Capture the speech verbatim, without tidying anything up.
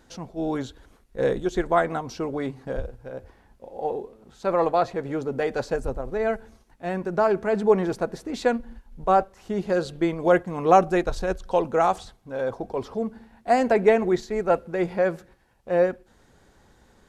Who is uh, U C Irvine, I'm sure we, uh, uh, all, several of us have used the data sets that are there. And Daryl Prejbon is a statistician, but he has been working on large data sets called graphs, uh, who calls whom. And again, we see that they have uh,